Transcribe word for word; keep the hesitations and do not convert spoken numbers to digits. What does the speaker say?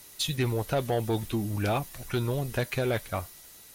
Issu des monts Thabang Bogdo Oula, porte le nom d'Akalaka.